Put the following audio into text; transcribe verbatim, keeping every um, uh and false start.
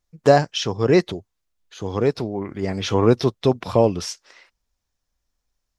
ده شهرته، شهرته يعني شهرته التوب خالص.